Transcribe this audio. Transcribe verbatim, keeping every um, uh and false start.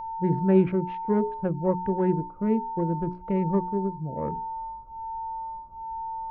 These measured strokes have worked away the creek where the Biscay hooker was moored.